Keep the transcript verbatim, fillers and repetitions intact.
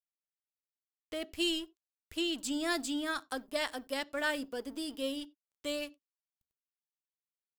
ते फ्ही फ्ही जि'यां जि'यां अग्गै अग्गै पढ़ाई बधदी गेई ते